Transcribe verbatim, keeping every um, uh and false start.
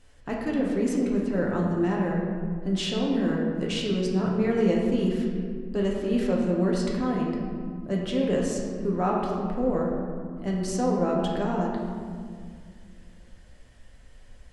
I could have reasoned with her on the matter, and shown her that she was not merely a thief, but a thief of the worst kind, a Judas who robbed the poor, and so robbed God.